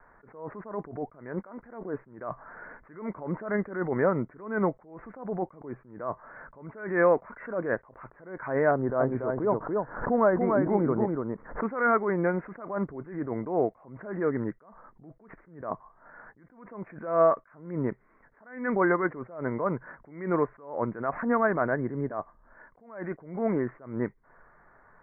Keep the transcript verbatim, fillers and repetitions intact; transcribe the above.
그래서 수사로 보복하면 깡패라고 했습니다. 지금 검찰 행태를 보면 드러내놓고 수사 보복하고 있습니다. 검찰개혁 확실하게 더 박차를 가해야 합니다. 해주셨고요. 통아이디 이공일오님 수사를 하고 있는 수사관 보직 이동도 검찰개혁입니까? 묻고 싶습니다. 유튜브 청취자 강민님 살아있는 권력을 조사하는 건 국민으로서 언제나 환영할 만한 일입니다. 콩아이디 공공일삼님